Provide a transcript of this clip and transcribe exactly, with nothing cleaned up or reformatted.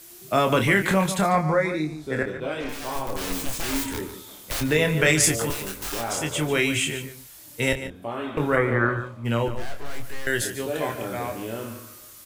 Uh, but here comes Tom Brady. So the day following, and then basically situation in the Raiders, you know, right there is still talking about